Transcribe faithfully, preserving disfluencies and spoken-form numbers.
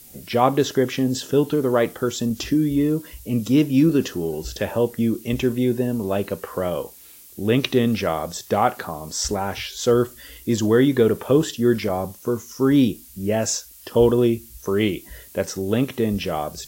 Job descriptions filter the right person to you and give you the tools to help you interview them like a pro. LinkedInjobs.com slash surf is where you go to post your job for free. Yes, totally free. That's LinkedInjobs.com